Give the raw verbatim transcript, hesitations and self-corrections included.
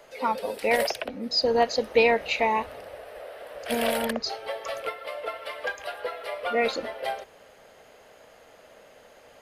Compo bear theme. So that's a bear track. And there's a